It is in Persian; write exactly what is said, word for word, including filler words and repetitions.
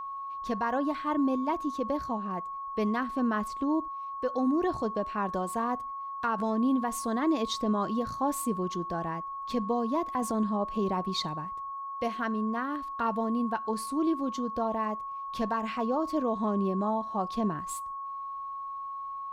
که برای هر ملتی که بخواهد به نحو مطلوب به امور خود بپردازد قوانین و سنن اجتماعی خاصی وجود دارد که باید از آنها پیروی شود. به همین نحو قوانین و اصولی وجود دارد که بر حیات روحانی ما حاکم است.